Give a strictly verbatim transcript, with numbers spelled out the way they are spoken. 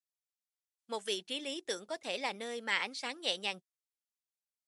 Một vị trí lý tưởng có thể là nơi mà ánh sáng nhẹ nhàng